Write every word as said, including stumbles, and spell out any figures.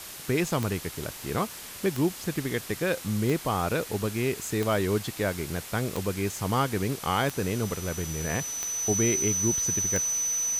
පේ සමර් එක කියලා කියනවා. මේ ගෲප් සර්ටිෆිකේට් එක මේ පාර ඔබගේ සේවා යෝජකයාගෙන් නැත්නම් ඔබගේ සමාගමෙන් ආයතනයෙන් ඔබට ලැබෙන්නේ නැහැ. ඔබේ ඒ ගෲප් සර්ටිෆිකේට්